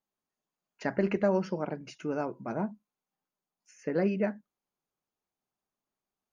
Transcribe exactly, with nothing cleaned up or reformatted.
Txapelketa oso garrantzitsua bada, zelaira